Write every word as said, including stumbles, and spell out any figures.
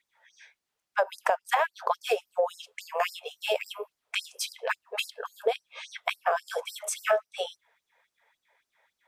Và mình cảm giác là có thể ngồi cả ngày để nghe anh kể chuyện lại mệt luôn đấy. Anh nói ở Tiền Giang thì